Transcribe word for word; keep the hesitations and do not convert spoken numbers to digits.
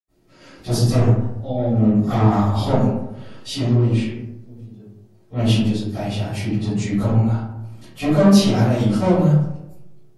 就是这样。嗡啊吽，写入力学，问题就是带下去就鞠躬了。鞠躬起来了以后呢，